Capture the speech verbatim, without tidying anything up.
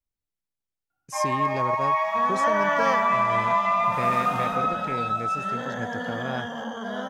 Sí, la verdad, justamente, eh, me me acuerdo que en esos tiempos me tocaba